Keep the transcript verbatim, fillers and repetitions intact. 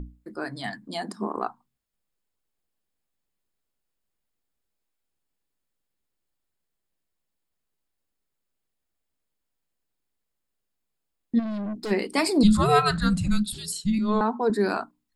这个年年头了。嗯，对，但是你说它的整体的剧情啊，或者